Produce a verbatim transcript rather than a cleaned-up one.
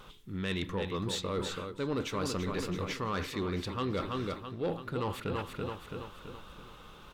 many problems, so they want to try something different. They try fueling to hunger. Hunger. What can often, often, often, often